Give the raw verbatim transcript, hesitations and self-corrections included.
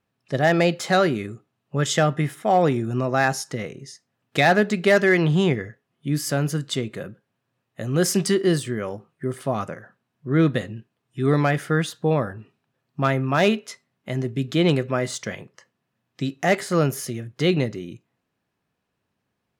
that I may tell you what shall befall you in the last days. Gather together and hear, you sons of Jacob, and listen to Israel your father. Reuben, you are my firstborn, my might and the beginning of my strength, the excellency of dignity